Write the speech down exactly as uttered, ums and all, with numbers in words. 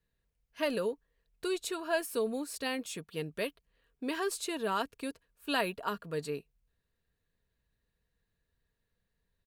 Hello تُہۍ چھِو حظ سومو سٹینڈ شُپین پٮ۪ٹھ مےٚ حظ چھِ راتھ کیُتھ فلایٹ اکھ بجے۔